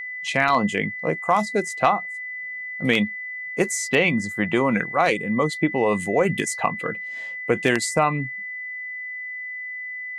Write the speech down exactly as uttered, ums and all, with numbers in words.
challenging. Like, CrossFit's tough. I mean, it stings if you're doing it right, and most people avoid discomfort. But there's some